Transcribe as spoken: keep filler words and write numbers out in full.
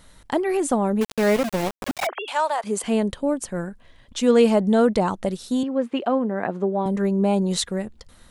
Under his arm he carried a book. He held out his hand towards her. Julia had no doubt that he was the owner of the wandering manuscript.